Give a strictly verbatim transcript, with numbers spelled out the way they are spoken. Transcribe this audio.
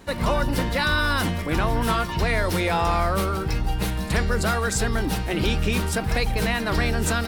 According to John, we know not where we are. Tempers are a simmering, and he keeps a baking, and the rain and sun